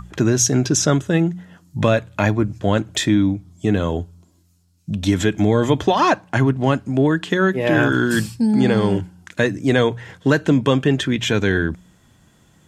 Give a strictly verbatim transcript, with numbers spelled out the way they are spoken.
this into something, but I would want to, you know, give it more of a plot. I would want more character, yeah. you know, I, you know, let them bump into each other.